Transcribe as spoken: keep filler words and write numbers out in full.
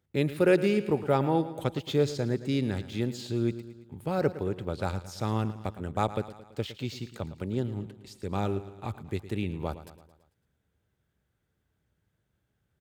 انفرٲدی پروگرامو کھۄتہٕ چھےٚ صنعتی نہجین سۭتۍ وارٕ پٲٹھۍ وضاحت سان پکنہٕ باپتھ تشخیصی کمپنین ہُنٛد استعمال اکھ بہترین وتھ۔